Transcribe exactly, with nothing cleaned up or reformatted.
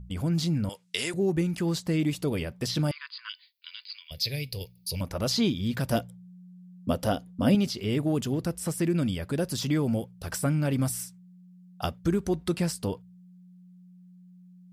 日本人の英語を勉強している人がやってしまいがちなななつの間違いとその正しい言い方、また毎日英語を上達させるのに役立つ資料もたくさんあります。Apple Podcast